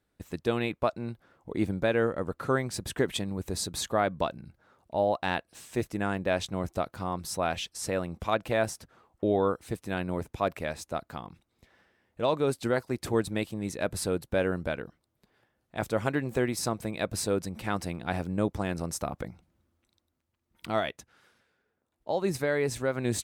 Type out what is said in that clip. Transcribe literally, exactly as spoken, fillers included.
with the donate button, or even better, a recurring subscription with the subscribe button, all at fifty-nine north dot com slash sailing podcast or fifty-nine north podcast dot com. It all goes directly towards making these episodes better and better. After one hundred thirty-something episodes and counting, I have no plans on stopping. All right. All these various revenue